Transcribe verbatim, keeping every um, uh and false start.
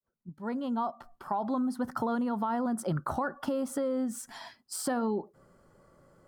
bringing up problems with colonial violence in court cases. So